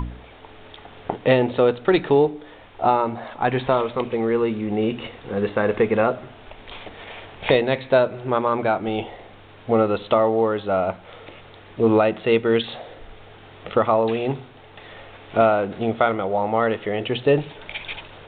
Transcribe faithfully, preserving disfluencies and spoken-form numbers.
And so it's pretty cool. Um, I just thought it was something really unique, and I decided to pick it up. Okay, next up, my mom got me one of the Star Wars uh, little lightsabers for Halloween. Uh, you can find them at Walmart if you're interested.